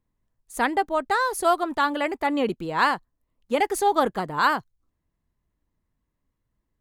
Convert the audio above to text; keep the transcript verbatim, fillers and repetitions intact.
சண்ட போட்டா சோகம் தாங்கலன்னு தண்ணி அடிப்பியா? எனக்கு சோகம் இருக்காதா?